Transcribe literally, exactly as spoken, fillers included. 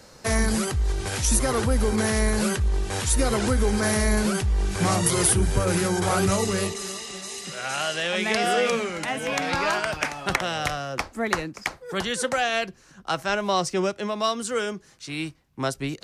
She's got a wiggle, man. She's got a wiggle, man. Mom's a superhero, I know it. Ah, there we Amazing. go. As there we go. Brilliant. Producer Brad, I found a masking whip in my mom's room. She must be